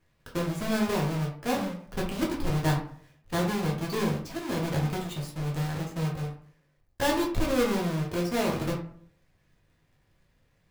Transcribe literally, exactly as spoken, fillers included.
그건 이상한 게 아니니까 그렇게 해도 된다 라는 얘기를 참 많이 남겨주셨습니다. 그래서 까미토로님께서